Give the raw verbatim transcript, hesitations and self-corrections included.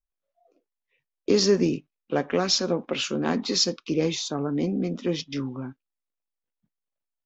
És a dir, la classe del personatge s'adquireix solament mentre es juga.